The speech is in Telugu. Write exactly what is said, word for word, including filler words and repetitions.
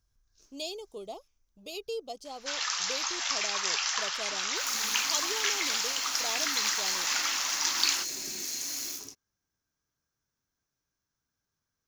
నేను కూడా బేటీ బచావో బేటీ పఢావో ప్రచారాన్ని హర్యానా నుండి ప్రారంభించాను.